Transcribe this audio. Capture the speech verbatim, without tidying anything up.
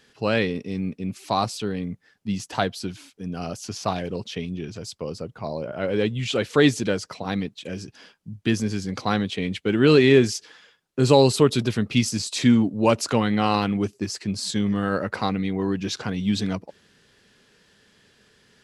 play in in fostering these types of in, uh, societal changes, I suppose I'd call it. I, I usually I phrased it as climate, as businesses and climate change, but it really is, there's all sorts of different pieces to what's going on with this consumer economy where we're just kind of using up